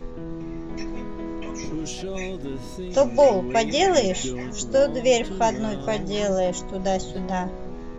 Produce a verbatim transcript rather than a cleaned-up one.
Тупол, поделаешь, что дверь входной поделаешь туда-сюда.